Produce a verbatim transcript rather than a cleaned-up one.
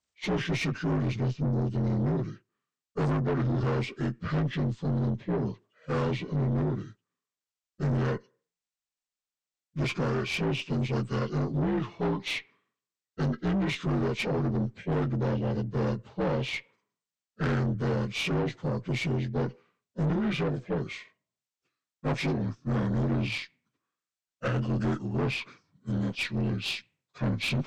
Social Security is nothing more than an annuity. Everybody who has a pension from an employer has an annuity. And yet, this guy says things like that, and it really hurts an industry that's already been plagued by a lot of bad press and bad sales practices, but annuities have a place. Absolutely. Yeah, annuities aggregate risk, and that's really kind of simple.